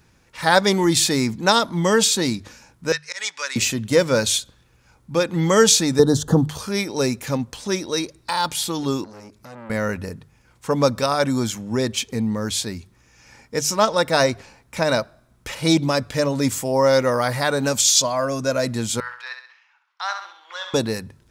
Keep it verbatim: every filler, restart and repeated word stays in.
having received, not mercy that anybody should give us, but mercy that is completely, completely, absolutely unmerited from a God who is rich in mercy. It's not like I kind of paid my penalty for it or I had enough sorrow that I deserved it. Unlimited,